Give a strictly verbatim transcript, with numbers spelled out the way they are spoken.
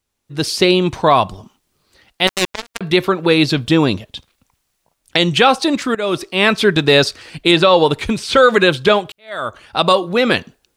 the same problem. And they have different ways of doing it. And Justin Trudeau's answer to this is, oh, well, the Conservatives don't care about women.